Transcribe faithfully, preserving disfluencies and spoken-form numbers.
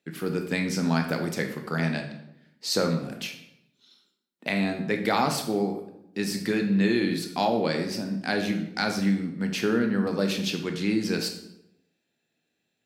for the things in life that we take for granted so much. And the gospel is good news always. And as you as you mature in your relationship with Jesus,